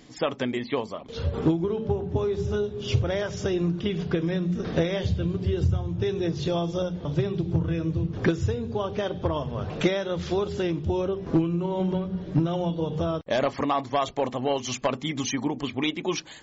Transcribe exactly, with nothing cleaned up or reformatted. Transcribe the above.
ser tendenciosa. O Grupo apoia-se expressa inequivocamente a esta mediação tendenciosa, vendo correndo que sem qualquer prova quer a força impor o nome não adotado. Era Fernando Vaz, porta-voz dos partidos e grupos políticos